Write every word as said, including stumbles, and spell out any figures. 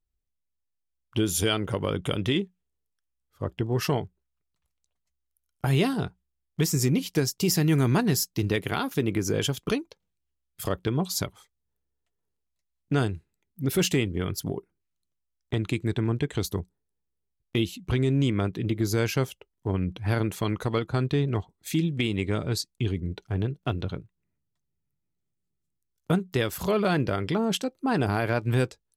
»Des Herrn Cavalcanti?« fragte Beauchamp. »Ah ja, wissen Sie nicht, dass dies ein junger Mann ist, den der Graf in die Gesellschaft bringt?« fragte Morcerf. »Nein, verstehen wir uns wohl«, entgegnete Monte Cristo. »Ich bringe niemand in die Gesellschaft und Herrn von Cavalcanti noch viel weniger als irgendeinen anderen.« »Und der Fräulein Danglars statt meiner heiraten wird«,